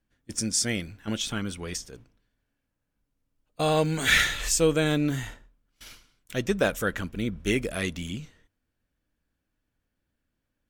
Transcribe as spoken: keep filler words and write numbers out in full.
It's insane how much time is wasted. Um, so then I did that for a company, Big I D.